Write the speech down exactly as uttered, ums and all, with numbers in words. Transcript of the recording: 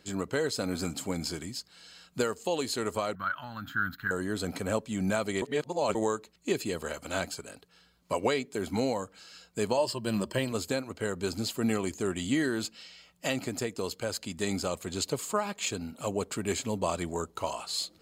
repair centers in the Twin Cities. They're fully certified by all insurance carriers and can help you navigate the law work if you ever have an accident. But wait, there's more. They've also been in the paintless dent repair business for nearly thirty years and can take those pesky dings out for just a fraction of what traditional bodywork costs.